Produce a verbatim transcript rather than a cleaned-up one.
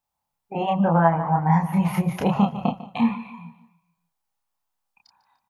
Sí, en duda alguna, sí, sí, sí.